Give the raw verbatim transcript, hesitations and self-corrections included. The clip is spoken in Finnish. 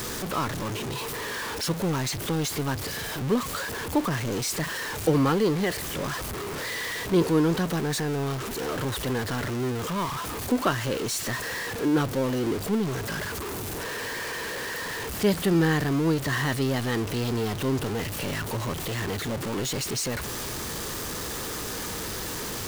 arvonimi. Sukulaiset toistivat Block, kuka heistä, oma Linherttua. Niin kuin on tapana sanoa ruhtinatar Murat, kuka heistä, Napolin kuningatar. Tietty määrä muita häviävän pieniä tuntomerkkejä kohotti hänet lopullisesti serkkuun.